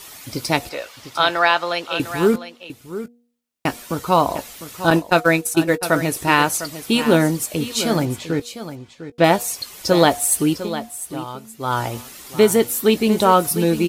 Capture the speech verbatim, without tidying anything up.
Detective. Detective. Unraveling a unraveling a brute. Recall. Recall. Uncovering secrets Uncovering from his past, from his he past. learns a he chilling learns truth. A chilling truth. Best to Best let sleeping to let dogs lie. lie. Visit sleeping dogs movie